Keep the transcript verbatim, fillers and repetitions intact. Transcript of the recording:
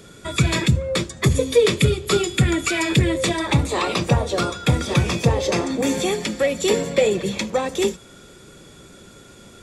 Anti-fragile, anti-fragile. Weekend, break it, baby, rock it.